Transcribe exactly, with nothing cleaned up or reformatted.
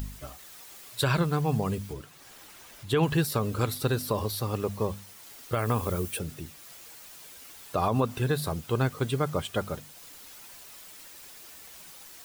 ଯାହାର ନାମ ମଣିପୁର, ଯେଉଁଠି ସଂଘର୍ଷରେ ଶହ ଶହ ଲୋକ ପ୍ରାଣ ହରାଉଛନ୍ତି। ତା ମଧ୍ୟରେ ସାନ୍ତ୍ୱନା ଖୋଜିବା କଷ୍ଟକର।